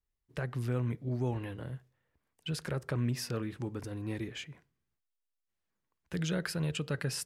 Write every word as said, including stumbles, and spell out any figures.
tak veľmi uvoľnené, že skrátka myseľ ich vôbec ani nerieši. Takže ak sa niečo také